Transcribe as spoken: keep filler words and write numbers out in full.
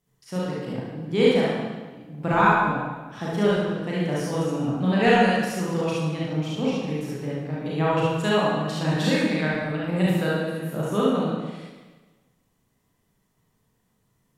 Всё-таки детям, браку хотелось бы подходить осознанно. Но, наверное, это в силу того, что мне там уже тоже тридцать лет, как бы я уже в целом начинаю к жизни как-то наконец-то относиться осознанно.